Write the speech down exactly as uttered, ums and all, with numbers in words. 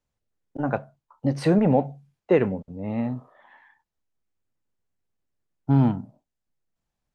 なんか、ね、強み持ってるもんね。うん。